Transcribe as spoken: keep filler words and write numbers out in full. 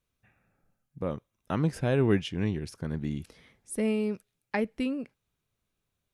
But I'm excited where junior year is going to be. Same. I think